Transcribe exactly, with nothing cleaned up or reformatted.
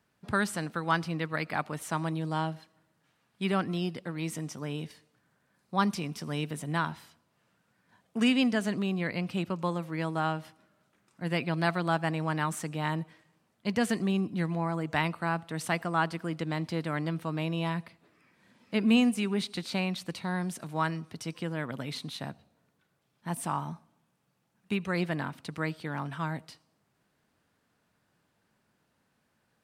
person for wanting to break up with someone you love. You don't need a reason to leave. Wanting to leave is enough. Leaving doesn't mean you're incapable of real love or that you'll never love anyone else again. It doesn't mean you're morally bankrupt or psychologically demented or a nymphomaniac. It means you wish to change the terms of one particular relationship. That's all. Be brave enough to break your own heart.